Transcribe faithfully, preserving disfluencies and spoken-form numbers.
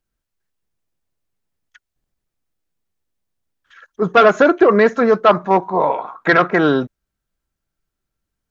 Pues para serte honesto, yo tampoco creo que el